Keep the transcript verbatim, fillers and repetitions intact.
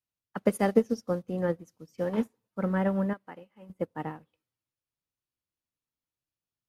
A pesar de sus continuas discusiones, formaron una pareja inseparable.